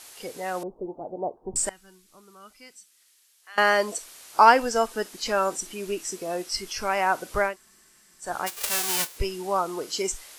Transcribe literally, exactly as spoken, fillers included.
kit now with things like the Nexus seven on the market. And I was offered the chance a few weeks ago to try out the brand new Iconia B one, which is